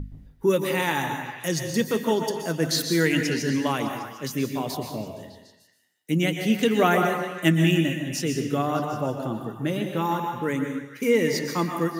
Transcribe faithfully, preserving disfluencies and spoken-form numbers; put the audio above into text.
who have had as difficult of experiences in life as the Apostle Paul did. And yet he could write it and mean it and say, the God of all comfort. May God bring his comfort